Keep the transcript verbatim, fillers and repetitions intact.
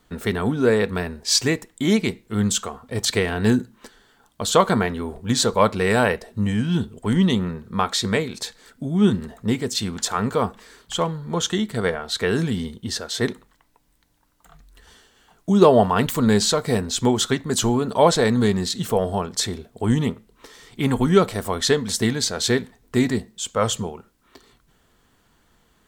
Man finder ud af, at man slet ikke ønsker at skære ned. Og så kan man jo lige så godt lære at nyde rygningen maksimalt, uden negative tanker, som måske kan være skadelige i sig selv. Udover mindfulness, så kan små skridt-metoden også anvendes i forhold til rygning. En ryger kan for eksempel stille sig selv dette spørgsmål.